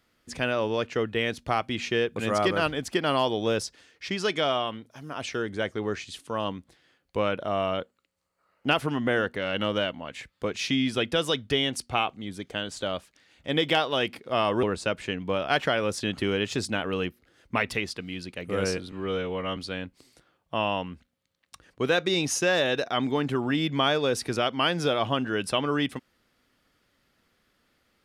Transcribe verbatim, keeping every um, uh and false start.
It's kind of electro dance poppy shit, but What's it's Robin? getting on. It's getting on all the lists. She's like, um, I'm not sure exactly where she's from, but uh, not from America. I know that much. But she's like does like dance pop music kind of stuff, and they got like uh, real reception. But I try listening to it. It's just not really my taste of music. I guess right. is really what I'm saying. Um, with that being said, I'm going to read my list because mine's at one hundred, so I'm going to read from.